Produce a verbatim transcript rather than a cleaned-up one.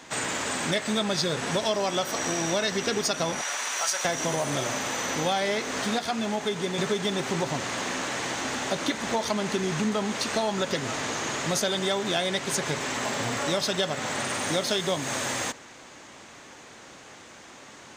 nekk nga majeur ba or war la waree fi tegul sa kaw asakaay koor war na la waaye ki nga xam ne moo koy génne da koy génne pour boppam ak képp koo xamante ni dundam ci kawam la tegu masalan yow yaa ngi nekk sa kër yor sa jabar yor say doom